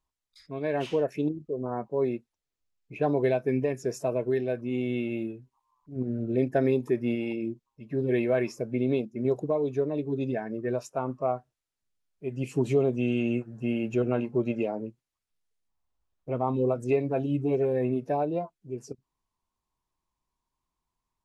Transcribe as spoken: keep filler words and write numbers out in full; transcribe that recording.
Non era ancora finito, ma poi diciamo che la tendenza è stata quella di mh, lentamente di, di chiudere i vari stabilimenti. Mi occupavo di giornali quotidiani, della stampa e diffusione di, di giornali quotidiani. Eravamo l'azienda leader in Italia del